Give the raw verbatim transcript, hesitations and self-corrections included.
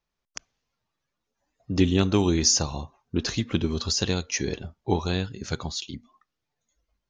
Des liens dorés, Sara, le triple de votre salaire actuel, horaires et vacances libres.